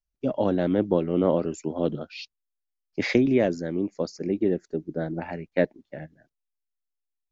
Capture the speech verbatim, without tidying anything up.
یه عالمه بالون آرزوها داشت که خیلی از زمین فاصله گرفته بودن و حرکت میکردن.